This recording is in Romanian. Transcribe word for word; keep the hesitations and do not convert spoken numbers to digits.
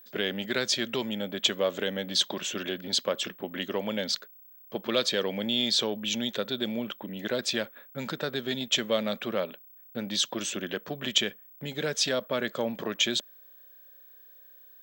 Spre emigrație domină de ceva vreme discursurile din spațiul public românesc. Populația României s-a obișnuit atât de mult cu migrația, încât a devenit ceva natural. În discursurile publice, migrația apare ca un proces